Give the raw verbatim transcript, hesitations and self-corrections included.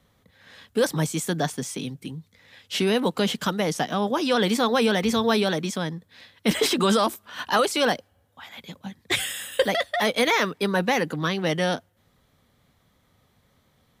Because my sister does the same thing. She went vocal, she come back, it's like, oh, why you all like this one? Why you all like this one? Why you all like this one? And then she goes off. I always feel like, why like that one? like, I, and then I'm in my back, like, mind whether